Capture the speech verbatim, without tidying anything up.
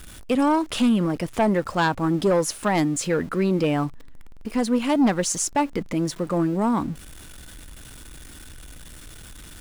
It all came like a thunderclap on Gil's friends here at Greendale, because we had never suspected things were going wrong.